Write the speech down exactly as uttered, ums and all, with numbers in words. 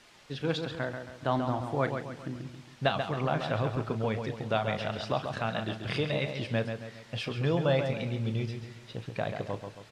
Het is rustiger dan, dan voor die oefening. Nou, voor de luisteraar hopelijk een mooie tip om daarmee eens aan de slag te gaan. En dus beginnen eventjes met een soort nulmeting in die minuut. Dus even kijken wat...